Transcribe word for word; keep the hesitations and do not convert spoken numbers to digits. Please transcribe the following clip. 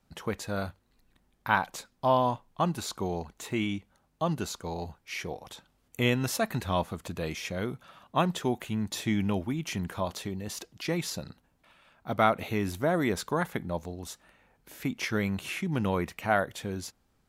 Twitter at r underscore t underscore short. In the second half of today's show, I'm talking to Norwegian cartoonist Jason about his various graphic novels featuring humanoid characters